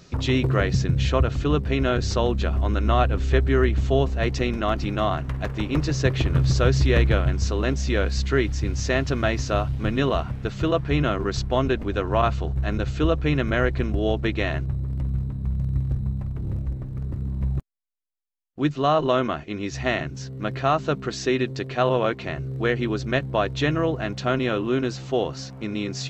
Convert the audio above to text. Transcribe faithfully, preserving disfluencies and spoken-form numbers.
G. Grayson shot a Filipino soldier on the night of February fourth eighteen ninety-nine, at the intersection of Sosiego and Silencio streets in Santa Mesa, Manila. The Filipino responded with a rifle, and the Philippine-American War began. With La Loma in his hands, MacArthur proceeded to Caloocan, where he was met by General Antonio Luna's force. In the ensuing